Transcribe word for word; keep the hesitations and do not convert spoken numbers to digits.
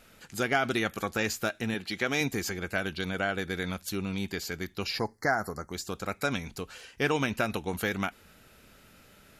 Zagabria protesta energicamente, il segretario generale delle Nazioni Unite si è detto scioccato da questo trattamento e Roma intanto conferma